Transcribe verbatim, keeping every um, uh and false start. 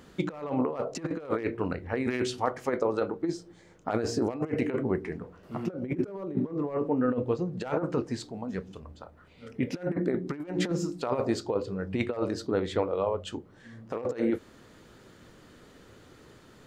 ఈ కాలంలో అత్యధిక రేట్లు ఉన్నాయి, high rates forty five thousand rupees అనేసి వన్ వే టికెట్కు పెట్టిండు. అట్లా మిగతా వాళ్ళు ఇబ్బందులు పడకుండా కోసం జాగ్రత్తలు తీసుకోమని చెప్తున్నాం సార్. ఇట్లాంటి ప్రివెన్షన్స్ చాలా తీసుకోవాల్సి ఉన్నాయి, టీకాలు తీసుకునే విషయంలో కావచ్చు. తర్వాత ఈ